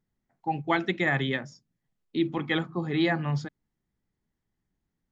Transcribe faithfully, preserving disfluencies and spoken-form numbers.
¿con cuál te quedarías? ¿Y por qué lo escogerías? No sé.